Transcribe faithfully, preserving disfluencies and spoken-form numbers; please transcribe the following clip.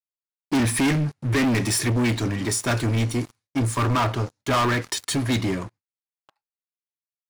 Il film venne distribuito negli Stati Uniti in formato direct to video.